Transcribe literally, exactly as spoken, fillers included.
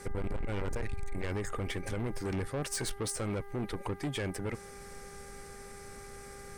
abbandonare la tecnica del concentramento delle forze, spostando appunto un contingente per